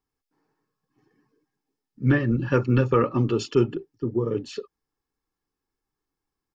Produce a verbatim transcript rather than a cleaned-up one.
Men have never understood the words.